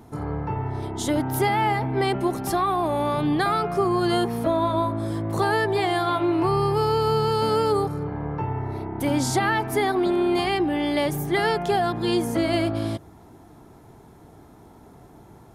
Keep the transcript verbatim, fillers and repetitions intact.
Je t'aime, mais pourtant en un coup de vent. Premier amour, déjà terminé, me laisse le cœur brisé.